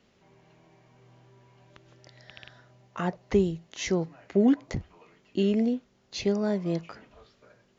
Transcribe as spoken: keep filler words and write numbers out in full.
а ты че пульт или человек